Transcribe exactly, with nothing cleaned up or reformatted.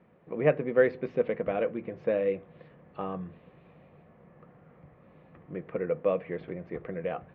But we have to be very specific about it. We can say, um, let me put it above here so we can see it printed out.